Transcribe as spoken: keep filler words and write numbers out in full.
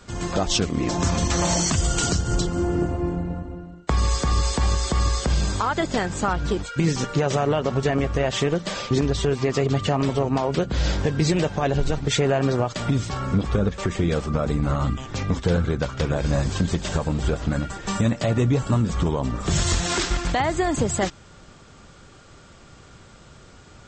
qaçırmayın. Adətən sakit. Biz yazarlar da bu cəmiyyətdə yaşayırıq. Bizim də söz deyəcək məkanımız olmalıdır və bizim də paylaşacaq bir şeylərimiz var. Biz müxtəlif köşə yazıları ilə, müxtəlif redaktörlərlə, kimsə kitabın düzəltməni, yəni ədəbiyyatla biz dolanmırıq. Bəzənsə